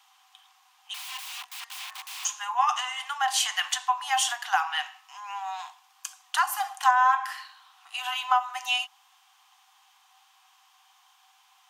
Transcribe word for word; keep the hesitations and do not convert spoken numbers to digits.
Było. Numer siedem. Czy pomijasz reklamy? Czasem tak, jeżeli mam mniej